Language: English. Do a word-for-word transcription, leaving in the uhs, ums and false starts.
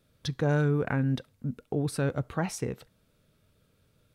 to go and also oppressive.